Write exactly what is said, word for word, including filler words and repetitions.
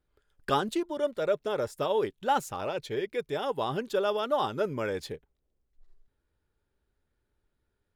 કાંચીપુરમ તરફના રસ્તાઓ એટલા સારા છે કે ત્યાં વાહન ચલાવવાનો આનંદ મળે છે.